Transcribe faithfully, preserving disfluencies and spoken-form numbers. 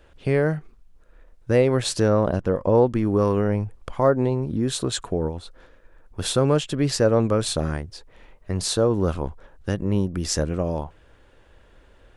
Here they were still at their old bewildering, pardoning, useless quarrels, with so much to be said on both sides, and so little that need be said at all.